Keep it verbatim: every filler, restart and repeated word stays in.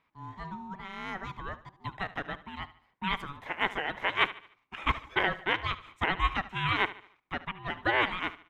รู้นะไม่แต่ว่าแต่ว่านี่น่าสงสารสารพัดสารพัดสารพัดกับเธอกับมันหลังบ้านนะ